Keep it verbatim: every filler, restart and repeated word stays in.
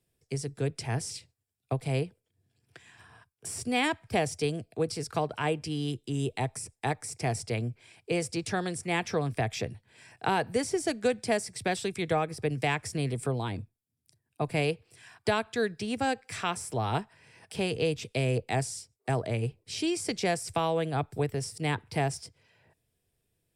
is a good test, okay? SNAP testing, which is called I D E X X testing, is determines natural infection. Uh, this is a good test, especially if your dog has been vaccinated for Lyme, okay? Doctor Diva Khasla, K H A S L A, she suggests following up with a SNAP test